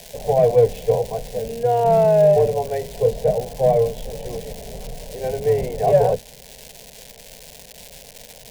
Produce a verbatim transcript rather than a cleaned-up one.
A fireworks shot my tent. No. One of my mates got set on fire on St George's. You know what I mean? Yeah.